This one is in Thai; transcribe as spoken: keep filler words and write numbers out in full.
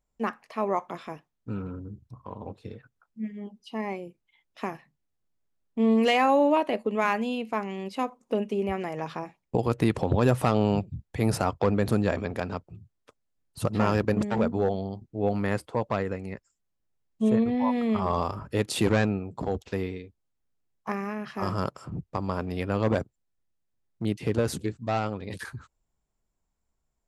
หนักเท่าร็อกอะค่ะอืมอ๋อโอเคอืมใช่ค่ะอืมแล้วว่าแต่คุณวานี่ฟังชอบดนตรีแนวไหนล่ะคะปกติผมก็จะฟังเพลงสากลเป็นส่วนใหญ่เหมือนกันครับส่วนมาค่ะกจะเป็นอืมพวกแบบวงวงแมสทั่วไปอะไรเงี้ยอืเช่นพวกเอ่อมเอ็ดชีแรนโคเพลย์อ่าอ่าค่ะฮะประมาณนี้แล้วก็แบบมี Taylor Swift บ้างอะไรเงี้ย